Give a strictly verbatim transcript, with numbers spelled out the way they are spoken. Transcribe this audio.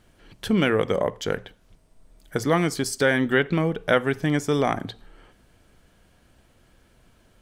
to mirror the object. As long as you stay in grid mode, everything is aligned.